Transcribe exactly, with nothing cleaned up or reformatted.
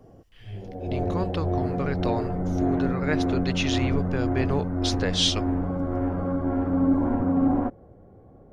L'incontro con Breton fu del resto decisivo per Benoît stesso.